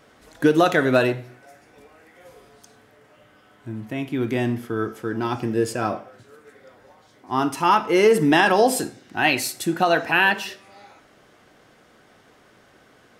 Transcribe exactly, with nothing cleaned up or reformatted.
Good luck, everybody. And thank you again for, for knocking this out. On top is Matt Olson. Nice. Two-color patch.